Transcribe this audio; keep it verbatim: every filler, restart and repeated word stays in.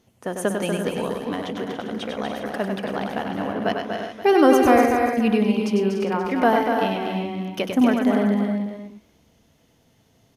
So some things that will magically come into your life or come into your life out of nowhere. But for the most part, you do need to get off your butt and get some work done.